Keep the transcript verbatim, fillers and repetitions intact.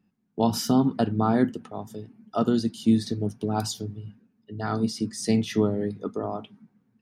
While some admired the prophet, others accused him of blasphemy, and now he seeks sanctuary abroad.